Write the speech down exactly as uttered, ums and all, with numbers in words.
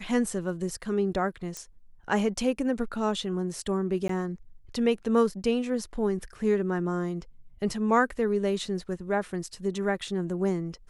apprehensive of this coming darkness, I had taken the precaution when the storm began to make the most dangerous points clear to my mind, and to mark their relations with reference to the direction of the wind.